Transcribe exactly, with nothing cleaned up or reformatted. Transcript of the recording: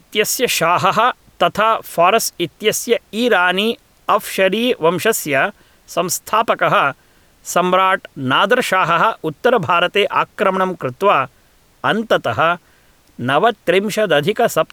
इत्यस्य शाहः तथा फारस् इत्यस्य ईरानी अफ्शरी वंशस्य संस्थापकः सम्राट् नादरशाहः उत्तरभारते आक्रमणं कृत्वा अन्ततः नवत्रिंशदधिकसप्तशततमे